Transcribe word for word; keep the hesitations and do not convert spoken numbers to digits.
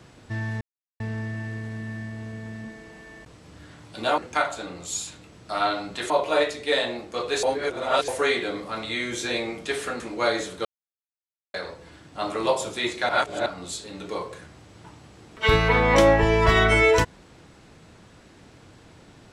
And now patterns, and if I play it again, but this one has freedom and using different ways of going, and there are lots of these patterns in the book.